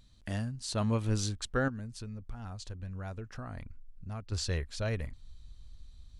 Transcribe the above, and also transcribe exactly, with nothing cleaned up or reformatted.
And some of his experiments in the past have been rather trying, not to say exciting.